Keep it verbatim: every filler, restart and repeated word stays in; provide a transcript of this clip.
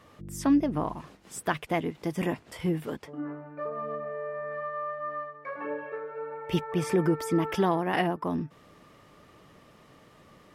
Som det var stack där ut ett rött huvud. Pippi slog upp sina klara ögon.